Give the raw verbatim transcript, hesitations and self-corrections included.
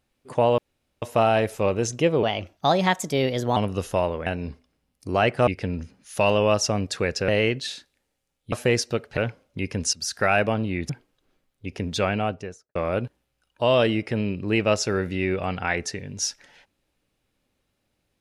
qualify for this giveaway, all you have to do is one of the following. And like, you can follow us on Twitter page, your Facebook page, you can subscribe on YouTube, you can join our Discord, or you can leave us a review on iTunes.